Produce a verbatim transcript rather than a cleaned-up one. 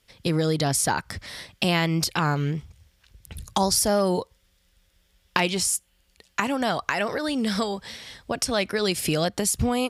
It really does suck. And um, also, I just, I don't know. I don't really know what to like really feel at this point.